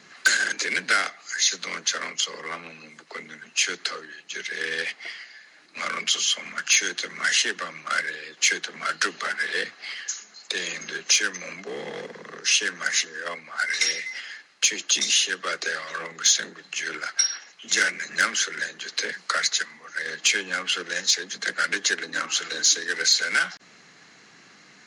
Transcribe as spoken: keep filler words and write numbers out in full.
Then that she don't charm so Lamon Bukun Chuto Jure Maronso Soma Chut Mashiba Mare Chut Madubare then the Chimombo Shemashi Mare Chuchi Sheba de Orong Singula Jan Yamsulen Jute Karchamore Chu Yamsulen Sejute Kadichil Yamsulen Segrasena